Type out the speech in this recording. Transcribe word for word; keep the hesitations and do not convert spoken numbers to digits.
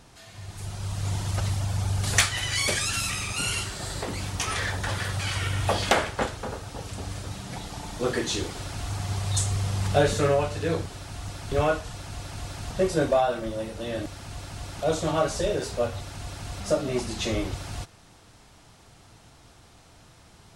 Look at you. I just don't know what to do. You know what? Things have been bothering me lately, and I just don't know how to say this, but something needs to change.